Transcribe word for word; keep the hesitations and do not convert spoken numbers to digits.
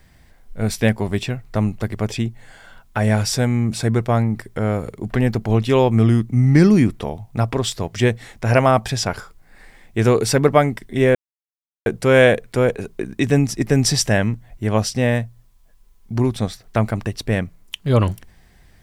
Stejně jako Witcher, tam taky patří. A já jsem Cyberpunk, uh, úplně to pohltilo, miluju, miluju to naprosto, protože ta hra má přesah. Je to, Cyberpunk je, to je, to je, i ten, i ten systém je vlastně budoucnost, tam kam teď spějem. Jo no.